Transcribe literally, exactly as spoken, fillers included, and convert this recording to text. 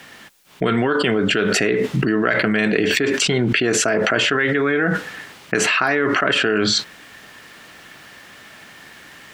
When working with drip tape, we recommend a fifteen P S I pressure regulator, as higher pressures